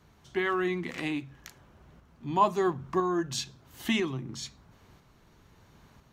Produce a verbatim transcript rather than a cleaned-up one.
bearing a mother bird's feelings.